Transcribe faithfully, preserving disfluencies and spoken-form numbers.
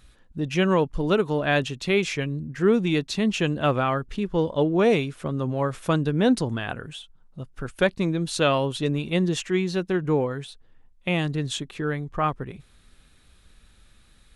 The general political agitation drew the attention of our people away from the more fundamental matters of perfecting themselves in the industries at their doors and in securing property.